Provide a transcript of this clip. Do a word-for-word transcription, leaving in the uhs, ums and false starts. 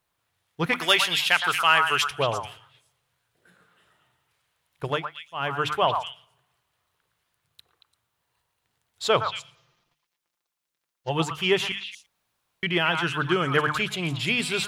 Look at Galatians chapter five, verse twelve. Galatians five, verse twelve. So, what was the key issue Judaizers were doing? They were teaching Jesus